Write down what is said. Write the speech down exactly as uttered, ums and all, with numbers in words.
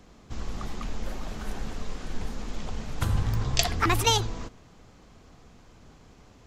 Honestly,